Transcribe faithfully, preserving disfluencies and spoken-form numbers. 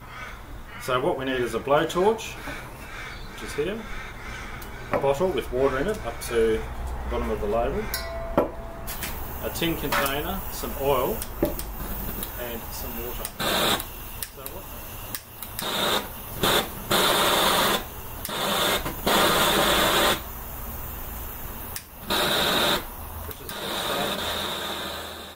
So what we need is a blowtorch, which is here, a bottle with water in it up to the bottom of the label, a tin container, some oil and some water. So what